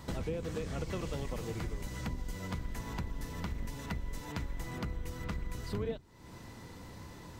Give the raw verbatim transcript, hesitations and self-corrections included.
അദ്ദേഹത്തിന്റെ അടുത്ത വൃത്തങ്ങൾ പറഞ്ഞിരിക്കുന്നത്. സൂര്യ